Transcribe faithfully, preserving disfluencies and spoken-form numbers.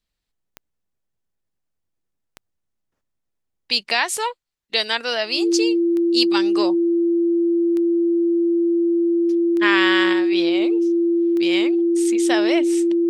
Picasso, Leonardo da Vinci y Van Gogh. Ah, bien, bien, sí sabes.